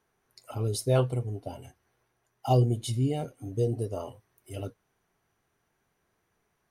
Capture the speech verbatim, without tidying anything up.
A les deu, tramuntana; al migdia, vent de dalt, i a la